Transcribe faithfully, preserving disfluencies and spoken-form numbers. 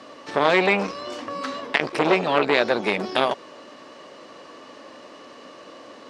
spoiling and killing all the other game. Uh,